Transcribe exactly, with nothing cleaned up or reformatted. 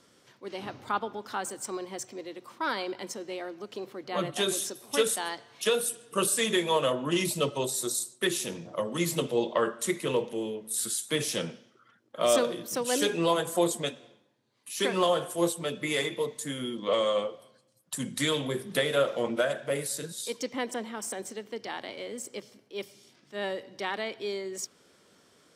where they have probable cause that someone has committed a crime, and so they are looking for data well, just, that would support just, that. Just proceeding on a reasonable suspicion, a reasonable articulable suspicion. Uh, so, so let shouldn't me, law enforcement shouldn't sure. law enforcement be able to uh, to deal with data on that basis? It depends on how sensitive the data is. If if the data is